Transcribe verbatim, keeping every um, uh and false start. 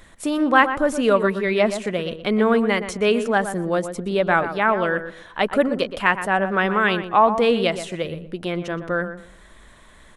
Seeing Black Pussy over here yesterday, and knowing that today's lesson was to be about Yowler, I couldn't get cats out of my mind all day yesterday, began Jumper.